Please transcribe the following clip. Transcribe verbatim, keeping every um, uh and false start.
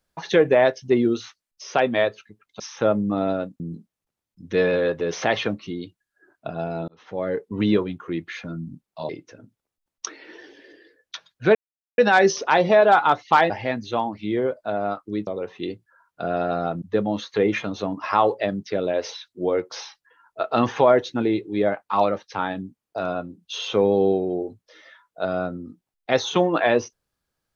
After that, they use symmetric, some uh, the the session key uh, for real encryption of data. Very, very nice. I had a, a fine hands-on here uh, with cryptography uh, demonstrations on how M T L S works. Uh, unfortunately, we are out of time. Um, so um, as soon as